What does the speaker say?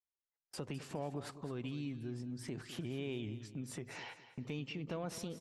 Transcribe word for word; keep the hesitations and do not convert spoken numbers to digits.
só tem fogos coloridos e não sei o que, não sei, entende? Então, assim,